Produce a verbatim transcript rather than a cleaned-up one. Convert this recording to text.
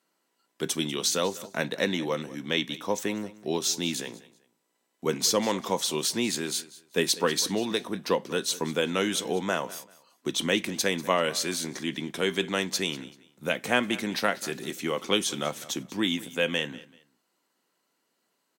between yourself and anyone who may be coughing or sneezing. When someone coughs or sneezes, they spray small liquid droplets from their nose or mouth, which may contain viruses including COVID nineteen, that can be contracted if you are close enough to breathe them in.